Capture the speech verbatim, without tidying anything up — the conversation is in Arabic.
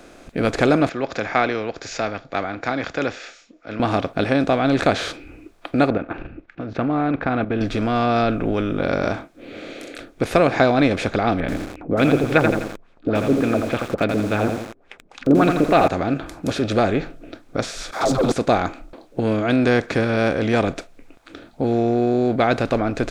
إذا تكلمنا في الوقت الحالي والوقت السابق طبعا كان يختلف المهر. الحين طبعا الكاش نقدا، زمان كان بالجمال وال بالثروة الحيوانية بشكل عام يعني. وعندك الذهب، لابد انك تقدم ذهب لمن استطاع، طبعا مش اجباري بس حسب الاستطاعة. وعندك اليرد، وبعدها طبعا